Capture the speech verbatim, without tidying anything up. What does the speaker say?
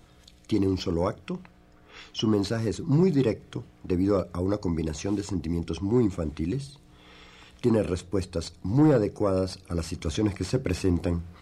Tiene un solo acto. Su mensaje es muy directo debido a una combinación de sentimientos muy infantiles. Tiene respuestas muy adecuadas a las situaciones que se presentan